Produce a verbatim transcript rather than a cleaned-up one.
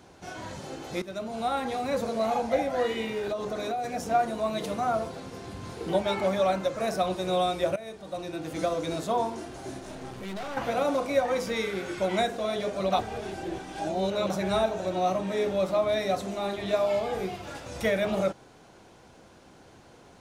Y tenemos un año en eso que nos dejaron vivos y las autoridades en ese año no han hecho nada. No me han cogido la gente presa, no han tenido la gente de arresto, están identificados quiénes son. Y nada, esperando aquí a ver si con esto ellos por lo menos no hacen algo porque nos dejaron vivos esa vez y hace un año ya hoy y queremos